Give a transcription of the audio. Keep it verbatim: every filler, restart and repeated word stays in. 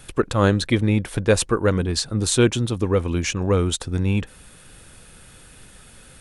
Desperate times give need for desperate remedies, and the surgeons of the revolution rose to the need.